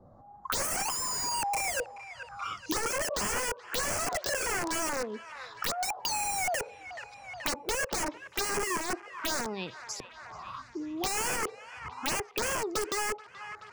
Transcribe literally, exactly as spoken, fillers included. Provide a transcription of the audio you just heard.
Silent.